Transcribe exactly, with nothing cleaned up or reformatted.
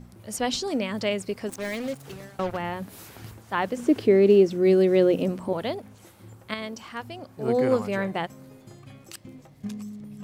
especially nowadays because we're in this era where cybersecurity is really, really important, and having all of your investments